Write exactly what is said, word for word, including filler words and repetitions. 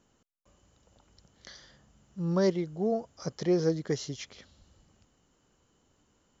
mary gu отрезать косички